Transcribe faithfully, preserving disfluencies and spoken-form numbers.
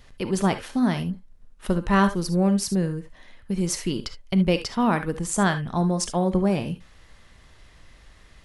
It was like flying, for the path was worn smooth with his feet and baked hard with the sun almost all the way.